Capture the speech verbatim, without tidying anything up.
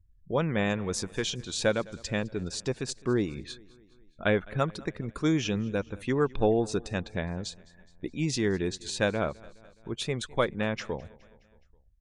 One man was sufficient to set up the tent in the stiffest breeze. I have come to the conclusion that the fewer poles a tent has, the easier it is to set up, which seems quite natural.